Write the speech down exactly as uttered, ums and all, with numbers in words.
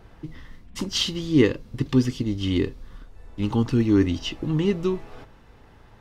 sentiria depois daquele dia? Ele encontrou Yori. O medo